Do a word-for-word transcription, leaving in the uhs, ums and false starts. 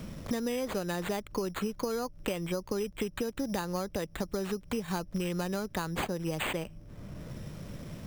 নামেৰে জনাজাত কোঝিকোড়ক কেন্দ্ৰ কৰি তৃতীয়টো ডাঙৰ তথ্য প্ৰযুক্তি হাব নিৰ্মাণৰ কাম চলি আছে।